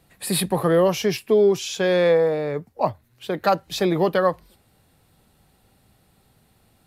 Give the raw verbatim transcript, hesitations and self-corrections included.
στις υποχρεώσεις του σε, σε, σε λιγότερο